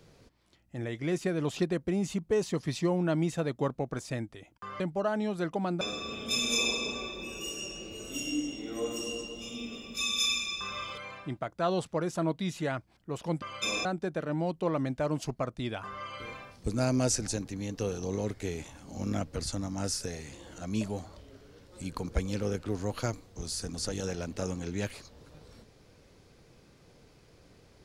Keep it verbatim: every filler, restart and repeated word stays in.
En la iglesia de los Siete Príncipes se ofició una misa de cuerpo presente. Contemporáneos del comandante. Impactados por esta noticia, los contra terremoto lamentaron su partida. Pues nada más el sentimiento de dolor que una persona más, eh, amigo y compañero de Cruz Roja, pues se nos haya adelantado en el viaje.